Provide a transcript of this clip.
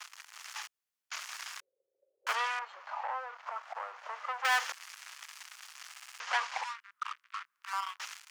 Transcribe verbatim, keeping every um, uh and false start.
Брызжет, холод такой, только за такой.